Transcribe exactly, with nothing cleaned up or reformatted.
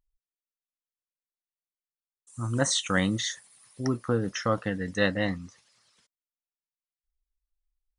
Um, that's strange. Who would put a truck at a dead end?